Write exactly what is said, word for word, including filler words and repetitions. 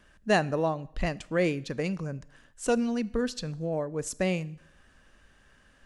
Then the long-pent rage of England suddenly burst in war with Spain.